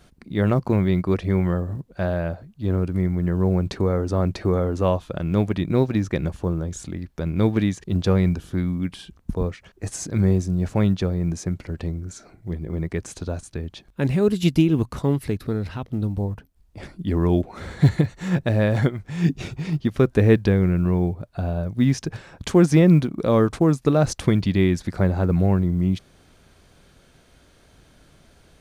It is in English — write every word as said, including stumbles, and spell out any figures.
you're not going to be in good humor, uh, you know what I mean, when you're rowing two hours on, two hours off, and nobody, nobody's getting a full night's sleep, and nobody's enjoying the food. But it's amazing. You find joy in the simpler things when when it gets to that stage. And how did you deal with conflict when it happened on board? You row. um, you put the head down and row. Uh, we used to, towards the end, or towards the last twenty days, we kind of had a morning meet.